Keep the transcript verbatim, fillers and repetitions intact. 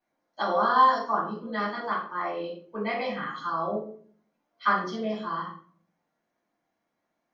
แต่ว่าก่อนที่คุณน้าจะจากไปคุณได้ไปหาเขาทันใช่ไหมคะ